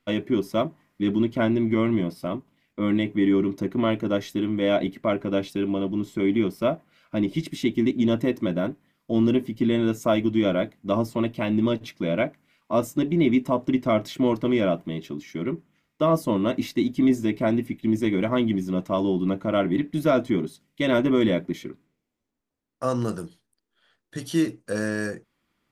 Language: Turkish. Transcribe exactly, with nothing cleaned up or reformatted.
yapıyorsam ve bunu kendim görmüyorsam, örnek veriyorum takım arkadaşlarım veya ekip arkadaşlarım bana bunu söylüyorsa, hani hiçbir şekilde inat etmeden, onların fikirlerine de saygı duyarak, daha sonra kendimi açıklayarak aslında bir nevi tatlı bir tartışma ortamı yaratmaya çalışıyorum. Daha sonra işte ikimiz de kendi fikrimize göre hangimizin hatalı olduğuna karar verip düzeltiyoruz. Genelde böyle yaklaşırım. Anladım. Peki e,